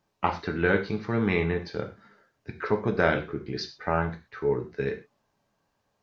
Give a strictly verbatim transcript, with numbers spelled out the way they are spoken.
After lurking for a minute, the crocodile quickly sprang toward the